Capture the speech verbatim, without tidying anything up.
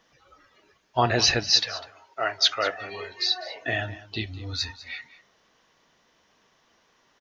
On his headstone are inscribed the words "An die Musik".